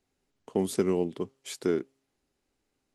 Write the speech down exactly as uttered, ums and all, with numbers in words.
konseri oldu. İşte